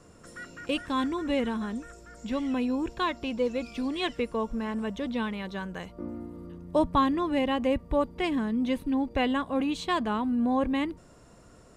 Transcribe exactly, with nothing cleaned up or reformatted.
ਇਹ ਕਾਨੂੰ ਬੇਰਾ ਹਨ ਜੋ ਮਯੂਰ ਘਾਟੀ ਦੇ ਵਿੱਚ ਜੂਨੀਅਰ ਪਿਕੌਕਮੈਨ ਵਜੋਂ ਜਾਣਿਆ ਜਾਂਦਾ ਹੈ। ਉਹ ਪਾਨੂ ਬੇਰਾ ਦੇ ਪੋਤੇ ਹਨ ਜਿਸ ਨੂੰ ਪਹਿਲਾਂ ਓਡੀਸ਼ਾ ਦਾ ਮੋਰਮੈਨ